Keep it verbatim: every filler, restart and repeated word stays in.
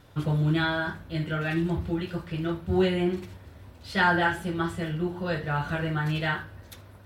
mancomunada entre organismos públicos que no pueden ya darse más el lujo de trabajar de manera